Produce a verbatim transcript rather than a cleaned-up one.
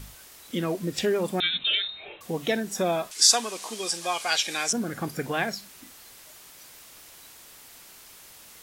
you know, materials. We'll get into some of the kulos involved for Ashkenazim when it comes to glass.